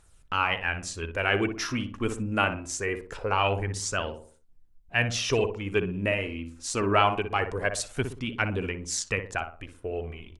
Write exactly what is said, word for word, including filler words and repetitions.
I answered that I would treat with none save Clow himself, and shortly the knave, surrounded by perhaps fifty underlings, stepped up before me.